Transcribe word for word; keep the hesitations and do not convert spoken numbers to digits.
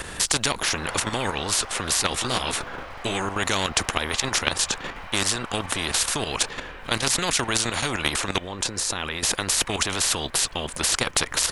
Seduction of morals from self-love, or a regard to private interest, is an obvious thought, and has not arisen wholly from the wanton sallies and sportive assaults of the sceptics.